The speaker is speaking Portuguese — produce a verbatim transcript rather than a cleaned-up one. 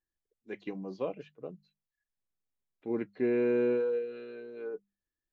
daqui a umas horas, pronto. Porque